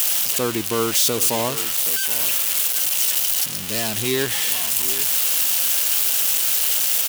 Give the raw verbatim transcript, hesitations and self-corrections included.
thirty birds so far. And down here,